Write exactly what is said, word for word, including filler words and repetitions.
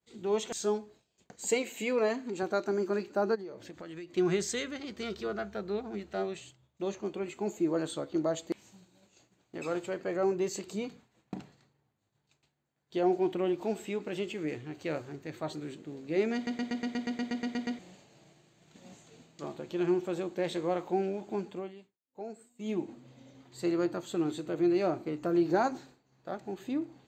dois que são sem fio, né? Já tá também conectado ali, ó. Você pode ver que tem um receiver e tem aqui o adaptador onde tá os dois controles com fio. Olha só, aqui embaixo tem. E agora a gente vai pegar um desse aqui, que é um controle com fio pra gente ver. Aqui, ó, a interface do, do gamer. Pronto, aqui nós vamos fazer o teste agora com o controle com fio. Se ele vai estar funcionando. Você tá vendo aí, ó, que ele tá ligado, tá? Com fio.